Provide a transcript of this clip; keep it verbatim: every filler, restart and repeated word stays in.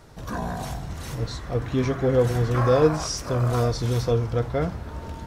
Aqui já correu algumas unidades, então vamos mandar esse dinossauro para cá.